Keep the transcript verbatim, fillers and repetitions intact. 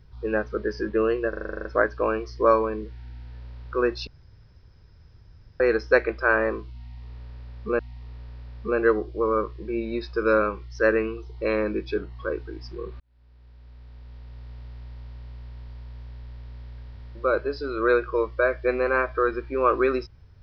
and that's what this is doing. That's why it's going slow and glitchy. Play it a second time, Blender will be used to the settings and it should play pretty smooth. But this is a really cool effect, and then afterwards, if you want really